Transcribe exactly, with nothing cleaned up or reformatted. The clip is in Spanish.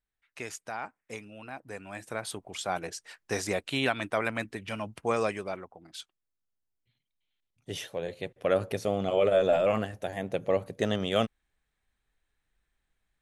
que está en una de nuestras sucursales. Desde aquí, lamentablemente, yo no puedo ayudarlo con eso. Híjole, que por eso es que son una bola de ladrones esta gente, por eso es que tienen millones.